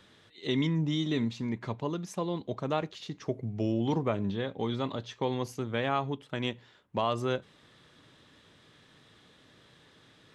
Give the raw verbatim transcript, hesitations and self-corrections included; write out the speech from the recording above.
Emin değilim. Şimdi kapalı bir salon o kadar kişi çok boğulur bence. O yüzden açık olması veyahut hani bazı